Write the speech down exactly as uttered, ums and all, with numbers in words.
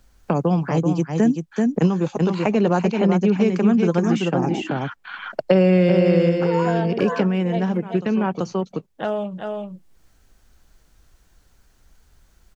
شعرهم عادي جدا، لانه بيحطوا الحاجه اللي بعد الحنه دي وهي كمان بتغذي الشعر. آه ايه كمان؟ انها بتمنع التساقط. اه